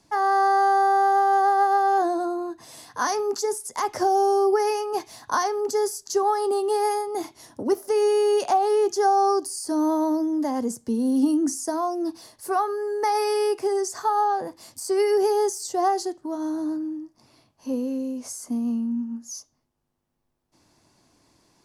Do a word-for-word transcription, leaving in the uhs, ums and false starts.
now. I'm just echoing, I'm just joining in with the age-old song that is being sung from Maker's heart to his treasured one. He sings.